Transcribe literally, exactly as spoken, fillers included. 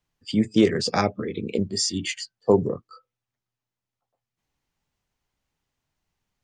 Few theaters operating in besieged Tobruk.